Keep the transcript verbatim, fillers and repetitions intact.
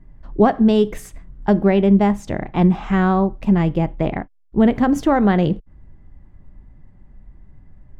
What makes a great investor, and how can I get there? When it comes to our money,